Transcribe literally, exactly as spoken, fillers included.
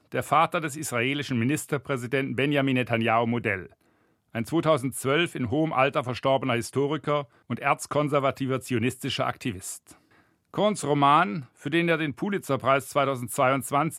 der Vater des israelischen Ministerpräsidenten Benjamin Netanyahu Modell. Ein zweitausendzwölf in hohem Alter verstorbener Historiker und erzkonservativer zionistischer Aktivist. Korns Roman, für den er den Pulitzer-Preis zweitausendzweiundzwanzig